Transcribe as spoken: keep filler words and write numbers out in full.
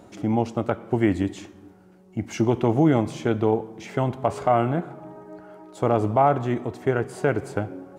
jeśli można tak powiedzieć, i przygotowując się do świąt paschalnych, coraz bardziej otwierać serce